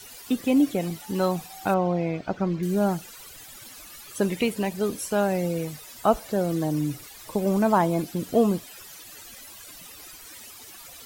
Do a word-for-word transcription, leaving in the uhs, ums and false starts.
igen igen med at, øh, at komme videre. Som de fleste nok ved, så øh, opdagede man coronavarianten Omikron.